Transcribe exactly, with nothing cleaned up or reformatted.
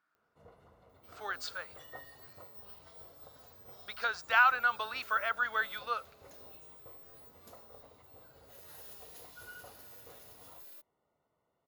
for its faith. Because doubt and unbelief are everywhere you look.